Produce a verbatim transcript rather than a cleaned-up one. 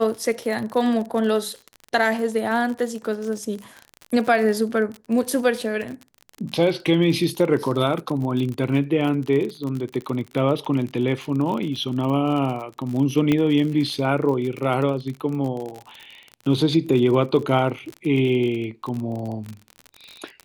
se quedan como con los trajes de antes y cosas así. Me parece súper, muy, súper chévere. ¿Sabes qué me hiciste recordar? Como el internet de antes, donde te conectabas con el teléfono y sonaba como un sonido bien bizarro y raro, así como, no sé si te llegó a tocar eh, como